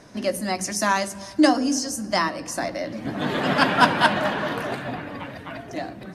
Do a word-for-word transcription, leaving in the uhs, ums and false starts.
to get some exercise. No, he's just that excited. Yeah.